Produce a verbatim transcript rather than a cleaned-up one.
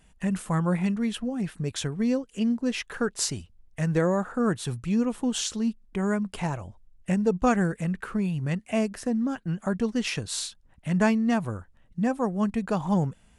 and Farmer Hendry's wife makes a real English curtsy, and there are herds of beautiful sleek Durham cattle, and the butter and cream and eggs and mutton are delicious, and I never, never want to go home